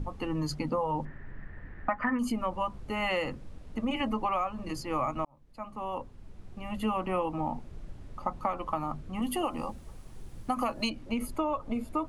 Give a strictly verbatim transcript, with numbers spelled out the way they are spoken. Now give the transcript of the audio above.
思ってるんですけど、坂道登ってで見るところあるんですよ。あのちゃんと入場料もかかるかな。入場料なんか リ, リフトリフト